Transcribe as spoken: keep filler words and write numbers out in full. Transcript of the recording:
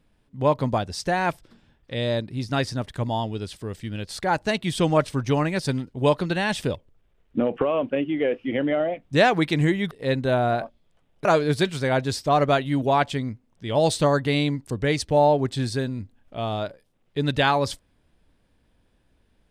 welcomed by the staff, and he's nice enough to come on with us for a few minutes. Scott, thank you so much for joining us, and welcome to Nashville. No problem. Thank you, guys. Can you hear me all right? Yeah, we can hear you. And uh, it was interesting. I just thought about you watching the All-Star game for baseball, which is in uh, in the Dallas